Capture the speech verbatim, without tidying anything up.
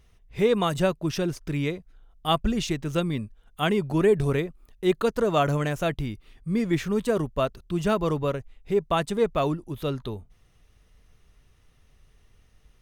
हे माझ्या कुशल स्त्रिये, आपली शेतजमीन आणि गुरेढोरे एकत्र वाढवण्यासाठी मी विष्णूच्या रूपात तुझ्याबरोबर हे पाचवे पाऊल उचलतो.